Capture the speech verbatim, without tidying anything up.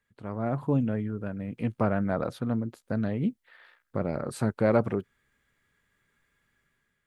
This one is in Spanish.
trabajo y no ayudan en, en para nada, solamente están ahí para sacar a